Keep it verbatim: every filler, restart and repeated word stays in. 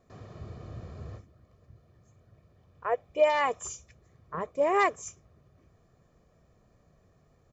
Опять! Опять!